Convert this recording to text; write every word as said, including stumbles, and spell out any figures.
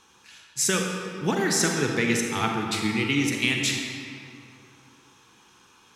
So, what are some of the biggest opportunities and